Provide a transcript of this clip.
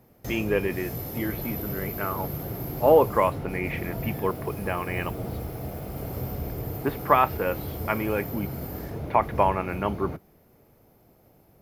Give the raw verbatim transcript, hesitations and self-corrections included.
being that it is deer season right now all across the nation and people are putting down animals. This process, I mean, like we talked about on a number of